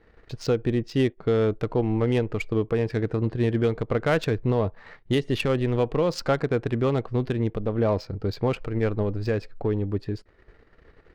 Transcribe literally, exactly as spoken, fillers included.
хочется перейти к такому моменту, чтобы понять, как это внутренне ребенка прокачивать, но есть еще один вопрос, как этот ребенок внутренне подавлялся. То есть можешь примерно вот взять какой-нибудь из